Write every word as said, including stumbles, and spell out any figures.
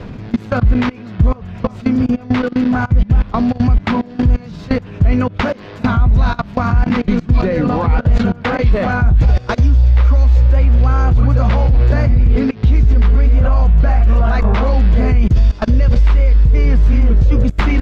Stop the niggas, bro. You see me, I'm really mobbing. I'm on my grown man shit. Ain't no play time live. Why niggas money longer than a grapevine? I used to cross state lines with the whole day. In the kitchen, bring it all back like road game. I never shed tears here, but you can see